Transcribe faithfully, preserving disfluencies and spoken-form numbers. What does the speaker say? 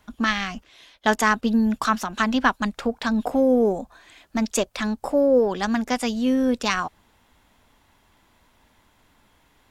มากๆเราจะเป็นความสัมพันธ์ที่แบบมันทุกข์ทั้งคู่มันเจ็บทั้งคู่แล้วมันก็จะยืดยาว